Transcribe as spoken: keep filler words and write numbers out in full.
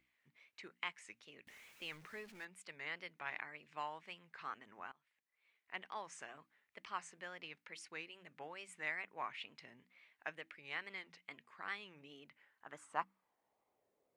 to execute the improvements demanded by our evolving Commonwealth, and also the possibility of persuading the boys there at Washington of the preeminent and crying need of a sec-